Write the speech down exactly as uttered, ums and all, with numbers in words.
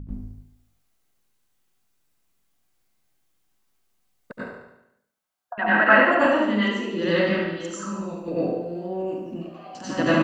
Bueno, para esta parte final sí quisiera que me des como un, si te